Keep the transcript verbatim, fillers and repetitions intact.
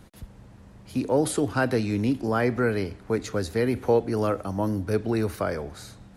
He also had a unique library which was very popular among bibliophiles.